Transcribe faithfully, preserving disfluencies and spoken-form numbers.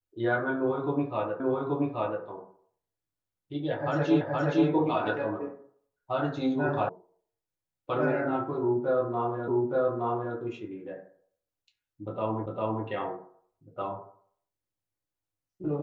यार मैं पोहे को भी खा जा पोहे को भी खा जाता हूँ। ठीक है, हर अच्छा कोई चीज़ हर अच्छा चीज़ कोई को भी खा खा जाता हूँ जाते मैं, हैं। हर चीज़ को खा हाँ, पर मेरा हाँ। ना कोई रूप है और ना मेरा रूप है और ना मेरा कोई शरीर है। बताओ मैं बताओ मैं क्या हूँ? बताओ।